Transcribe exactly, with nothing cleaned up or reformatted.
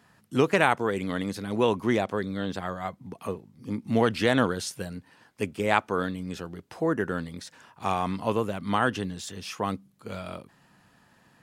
look at operating earnings, and I will agree operating earnings are uh, uh, more generous than the GAAP earnings or reported earnings, um, although that margin is, is shrunk uh,